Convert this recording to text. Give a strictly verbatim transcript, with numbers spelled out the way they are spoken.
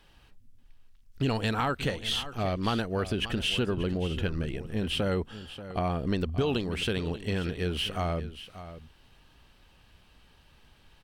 You know, in our case, uh, my net worth is considerably more than ten million dollars. And so, uh, I mean, the building we're sitting in is uh,